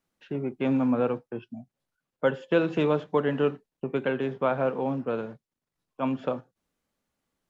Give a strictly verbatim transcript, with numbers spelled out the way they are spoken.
she became the mother of Krishna. But still she was put into difficulties by her own brother, Kamsa.